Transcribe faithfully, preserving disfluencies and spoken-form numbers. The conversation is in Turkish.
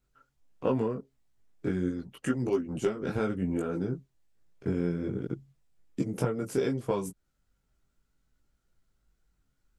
Ama e, gün boyunca ve her gün yani e, interneti en fazla